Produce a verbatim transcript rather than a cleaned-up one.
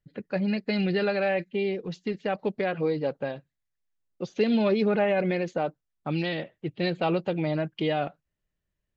तो कहीं ना कहीं मुझे लग रहा है कि उस चीज से आपको प्यार हो ही जाता है। तो सेम वही हो रहा है यार मेरे साथ। हमने इतने सालों तक मेहनत किया,